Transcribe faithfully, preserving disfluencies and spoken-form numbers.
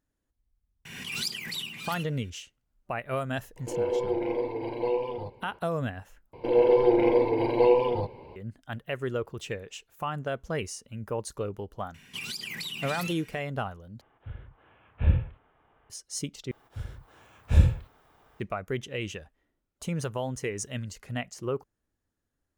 Find a Niche by O M F International. At O M F, and every local church find their place in God's global plan. Around the U K and Ireland, seek to do by Bridge Asia, teams of volunteers aiming to connect local